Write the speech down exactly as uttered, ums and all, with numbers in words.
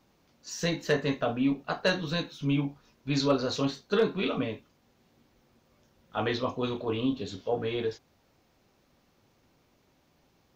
cento e setenta mil, até duzentos mil visualizações tranquilamente. A mesma coisa o Corinthians, o Palmeiras.